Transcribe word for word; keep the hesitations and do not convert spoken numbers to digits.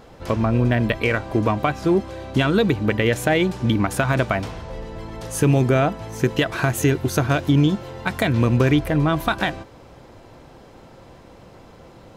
pembangunan daerah kubang pasu yang lebih berdaya saing di masa hadapan. Semoga setiap hasil usaha ini akan memberikan manfaat